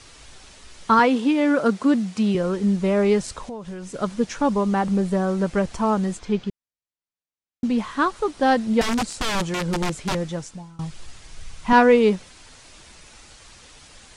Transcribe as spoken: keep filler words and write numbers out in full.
I hear a good deal in various quarters of the trouble Mademoiselle Le Breton is taking on behalf of that young soldier who was here just now. Harry,